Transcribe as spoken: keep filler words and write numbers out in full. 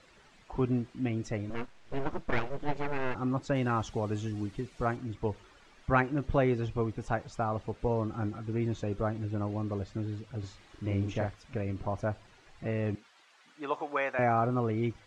couldn't maintain it. Look at Brighton. I'm not saying our squad is as weak as Brighton's, but Brighton have played, I suppose, the type of style of football, and, and the reason I say Brighton is, I know one of the listeners has name checked Graham Potter. Um, you look at where they are in the league,